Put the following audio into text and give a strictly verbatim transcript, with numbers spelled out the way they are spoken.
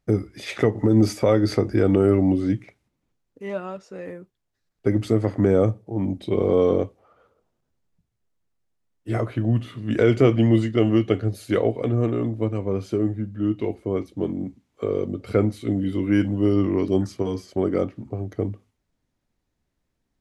Also ich glaube, am Ende des Tages halt eher neuere Musik. Ja, same. Da gibt es einfach mehr. Und äh, ja, okay, gut. Wie älter die Musik dann wird, dann kannst du sie auch anhören irgendwann, aber das ist ja irgendwie blöd, auch falls man äh, mit Trends irgendwie so reden will oder sonst was, was man da gar nicht mitmachen kann.